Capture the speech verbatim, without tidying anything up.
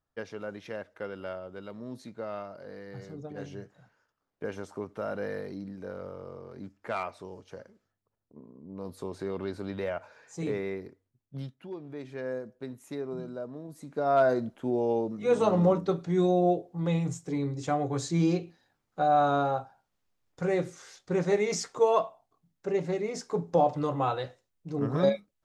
piace la ricerca della, della musica e piace, Assolutamente. piace ascoltare il, eh, il caso, cioè, mh, non so se ho reso l'idea. Sì. E il tuo invece pensiero della musica, il tuo... Io sono mh, molto più mainstream, diciamo così. Eh, pref- preferisco, preferisco pop normale. mhm, Dunque,